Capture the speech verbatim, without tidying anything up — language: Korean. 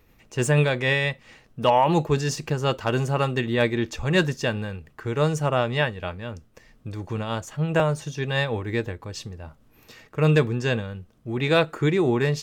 제 생각에 너무 고지식해서 다른 사람들 이야기를 전혀 듣지 않는 그런 사람이 아니라면 누구나 상당한 수준에 오르게 될 것입니다. 그런데 문제는 우리가 그리 오랜